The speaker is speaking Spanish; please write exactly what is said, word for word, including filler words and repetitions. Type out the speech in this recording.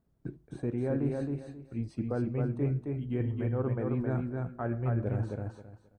Cereales, principalmente, y en menor medida almendras.